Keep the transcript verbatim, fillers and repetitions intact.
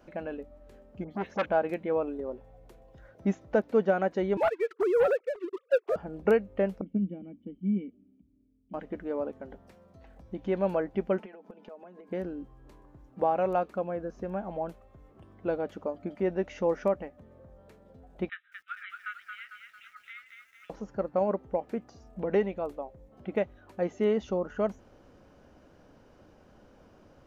Candle है क्योंकि इसका टारगेट ये वाला लेवल है, इस तक तो जाना चाहिए मार्केट को, ये वाला हंड्रेड टेन परसेंट जाना चाहिए मार्केट को ये वाला कैंडल। देखिए मैं मल्टीपल ट्रेड ओपन किया हूँ, मैं देखिए बारह लाख का मैं इधर से मैं अमाउंट लगा चुका हूँ क्योंकि ये देख शॉर्ट शॉट है, ठीक है। प्रोसेस करता हूँ और प्रॉफिट बड़े निकालता हूँ, ठीक है। ऐसे शॉर्ट शॉट्स